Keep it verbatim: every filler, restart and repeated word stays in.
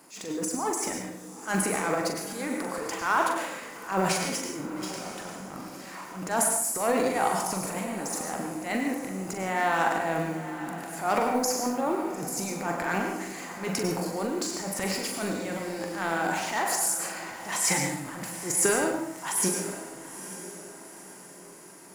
Stilles Mäuschen. Hansi arbeitet viel, buckelt hart, aber spricht eben nicht laut. Und das soll ihr auch zum Verhängnis werden, denn in der ähm, Förderungsrunde wird sie übergangen mit dem Grund tatsächlich von ihren äh, Chefs, dass ja niemand wisse, was sie